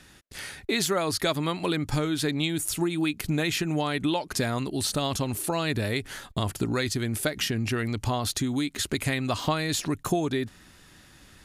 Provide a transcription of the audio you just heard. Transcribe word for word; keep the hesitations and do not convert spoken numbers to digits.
Israel's government will impose a new three-week nationwide lockdown that will start on Friday after the rate of infection during the past two weeks became the highest recorded.